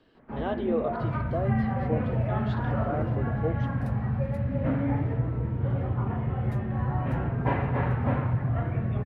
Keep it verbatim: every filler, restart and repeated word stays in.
Radioactiviteit vormt een ernstig gevaar voor de volksgezondheid.